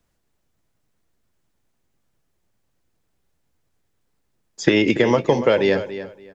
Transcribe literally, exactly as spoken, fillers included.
Sí, ¿y qué más compraría?